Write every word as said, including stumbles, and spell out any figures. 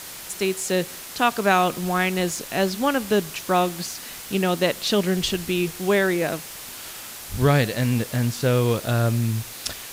States to talk about wine as, as one of the drugs, you know, that children should be wary of. Right, and and so um,